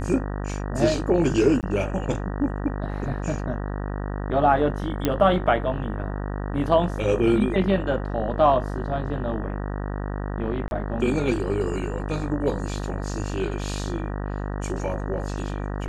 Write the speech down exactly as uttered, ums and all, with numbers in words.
几十公里而已啊。有啦，有几有到一百公里了。你从宜界线的头到石川县的尾，有一百公里。对，那个有有有，但是如果你是从世界市出发的话，其实就